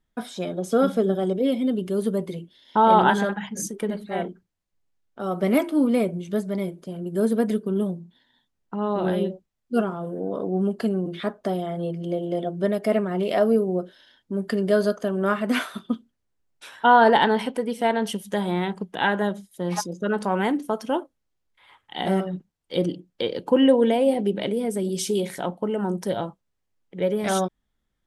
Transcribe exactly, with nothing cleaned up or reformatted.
معرفش يعني، بس هو في الغالبية هنا بيتجوزوا بدري. لان اه، ما انا شاء الله بحس كده فعلا. بنات، اه بنات وولاد مش بس بنات، يعني بيتجوزوا بدري كلهم اه، ايوه. وبسرعة، و- وممكن حتى يعني اللي اللي ربنا كرم عليه قوي وممكن يتجوز اكتر من واحدة. اه، لا، انا الحته دي فعلا شفتها، يعني انا كنت قاعده في سلطنه عمان فتره. آه اه ال... آه، كل ولايه بيبقى ليها زي شيخ، او كل منطقه بيبقى ليها اه شيخ.